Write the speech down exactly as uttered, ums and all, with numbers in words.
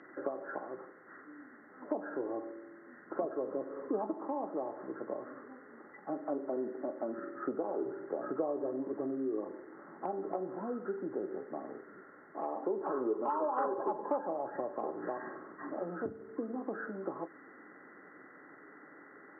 about five. I'm not sure. Quite sure. We have a card last week about it. And, and, and, and cigars done? Cigars done with an euro. And, and why didn't they get married? Uh, Don't tell me you've never I, I, Of course I asked her about that. And she said, we never seem to have